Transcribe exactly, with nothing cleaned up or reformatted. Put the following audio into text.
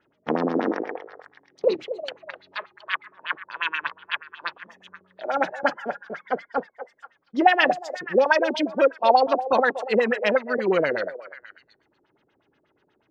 Yes! Why don't you put all the farts in everywhere?